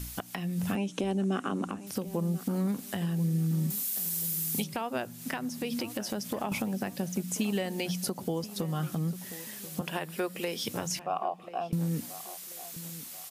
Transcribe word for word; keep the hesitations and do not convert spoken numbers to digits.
ähm, fange ich gerne mal an abzurunden. Ähm, ich glaube, ganz wichtig ist, was du auch schon gesagt hast, die Ziele nicht zu groß zu machen und halt wirklich, was ich aber auch ähm,